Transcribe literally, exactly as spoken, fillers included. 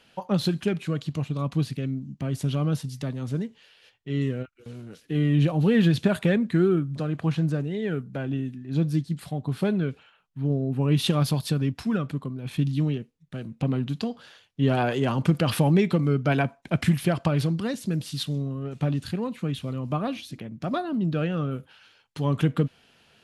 Un seul club, tu vois, qui porte le drapeau, c'est quand même Paris Saint-Germain ces dix dernières années. Et, euh, et j'ai- en vrai, j'espère quand même que dans les prochaines années, euh, bah, les, les autres équipes francophones euh, vont, vont réussir à sortir des poules, un peu comme l'a fait Lyon il y a pas, pas mal de temps, et à, et à un peu performer comme euh, bah, l'a- a pu le faire par exemple Brest, même s'ils sont euh, pas allés très loin, tu vois, ils sont allés en barrage, c'est quand même pas mal, hein, mine de rien, euh, pour un club comme.